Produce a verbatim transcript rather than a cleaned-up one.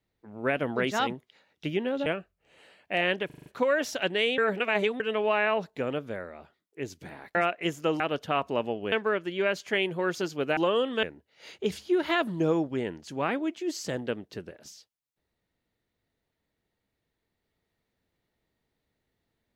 Redham Racing. Job. Do you know that? Yeah. And, of course, a name I haven't heard in a while, Gunnevera is back. Gunnevera is the out of top level win. Member of the U S trained horses without lone man. If you have no wins, why would you send them to this?